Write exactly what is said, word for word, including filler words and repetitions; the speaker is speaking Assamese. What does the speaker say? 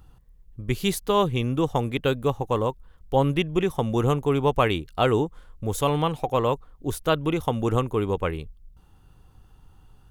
বিশিষ্ট হিন্দু সংগীতজ্ঞসকলক পণ্ডিত বুলি সম্বোধন কৰিব পাৰি আৰু মুছলমানসকলক উস্তাদ বুলি সম্বোধন কৰিব পাৰি।